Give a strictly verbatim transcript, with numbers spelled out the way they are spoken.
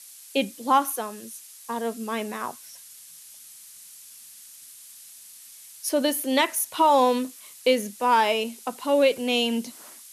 it blossoms out of my mouth. So this next poem is by a poet named